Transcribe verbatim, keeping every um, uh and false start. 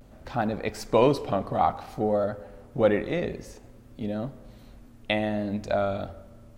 kind of expose punk rock for what it is, you know? And uh,